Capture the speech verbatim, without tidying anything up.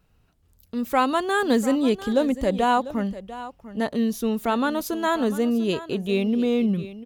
Mframa no anodzen yɛ kilomita duakron, na nsu mframa no so n'anodzen yɛ aduonum enum.